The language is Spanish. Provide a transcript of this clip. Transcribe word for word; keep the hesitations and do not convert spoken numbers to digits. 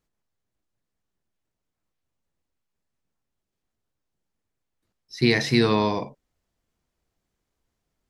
Sí, ha sido,